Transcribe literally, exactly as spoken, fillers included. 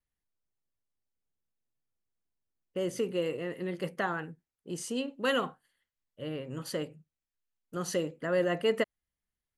Que sí, que en, en el que estaban. Y sí, bueno, eh, no sé, no sé, la verdad que